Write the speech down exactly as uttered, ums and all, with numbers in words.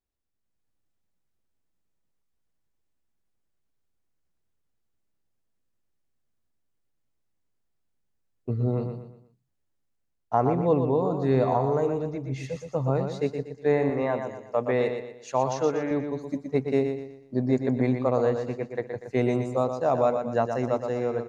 হুম, আমি বলবো যে অনলাইন যদি বিশ্বস্ত হয় সেক্ষেত্রে নেওয়া যায়, তবে সশরীরে উপস্থিত থেকে যদি একটা বিল্ড করা যায় সেক্ষেত্রে একটা ফিলিংস আছে, আবার যাচাই বাছাইয়ের